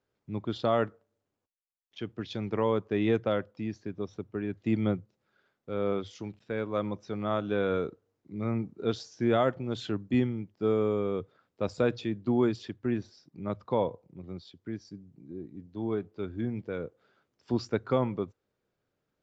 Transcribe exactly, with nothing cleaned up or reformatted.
nuk është art që përqendrohet te jeta e artistit ose për jetimet uh, shumë të thella emocionale, në, është si art në shërbim të, të asaj që i duhet Shqipërisë në atë kohë. Do të thënë Shqipërisë i, i duhet të hynte, të fuste këmbët.